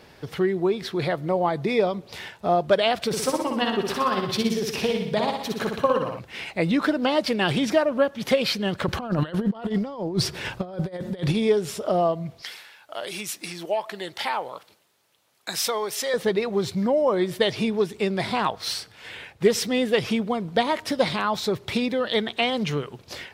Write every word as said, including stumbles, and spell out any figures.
Three weeks, we have no idea. Uh, but after some amount of time, Jesus came back to Capernaum. And you can imagine now, he's got a reputation in Capernaum. Everybody knows uh, that, that he is, um, uh, he's, he's walking in power. And so it says that it was noise that he was in the house. This means that he went back to the house of Peter and Andrew.